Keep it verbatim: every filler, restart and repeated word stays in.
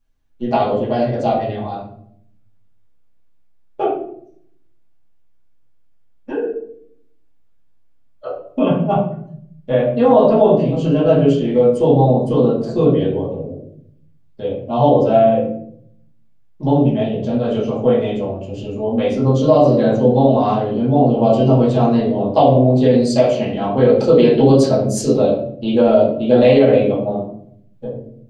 你打过去发现是个诈骗电话。对，因为我因为我平时真的就是一个做梦做的特别多的人。对，然后我在梦里面也真的就是会那种，就是说每次都知道自己在做梦啊，有些梦的话真的会像那种《盗梦空间》Inception 一样，会有特别多层次的一个一个 layer 的一个梦。对。